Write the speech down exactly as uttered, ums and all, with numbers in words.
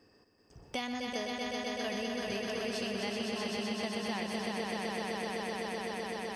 त्यानंतर कढईमध्ये थोडी शेंगदाणे भाजून त्याचं जाड